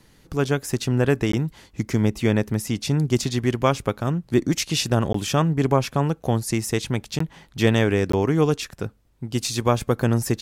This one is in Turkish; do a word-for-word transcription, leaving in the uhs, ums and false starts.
Yapılacak seçimlere değin hükümeti yönetmesi için geçici bir başbakan ve üç kişiden oluşan bir başkanlık konseyi seçmek için Cenevre'ye doğru yola çıktı. Geçici başbakanın seçilmesi